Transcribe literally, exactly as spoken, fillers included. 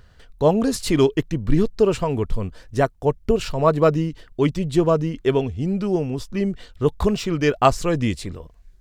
কংগ্রেস ছিল একটি বৃহত্তর সংগঠন, যা কট্টর সমাজবাদী, ঐতিহ্যবাদী এবং হিন্দু ও মুসলিম রক্ষণশীলদের আশ্রয় দিয়েছিল।